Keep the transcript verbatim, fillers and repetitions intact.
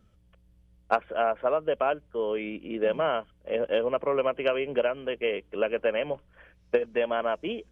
a, a salas de parto y, y demás. Es, es una problemática bien grande que la que tenemos desde Manatí